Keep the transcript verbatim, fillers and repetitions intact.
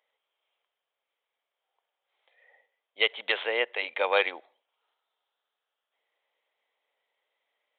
Я тебе за это и говорю.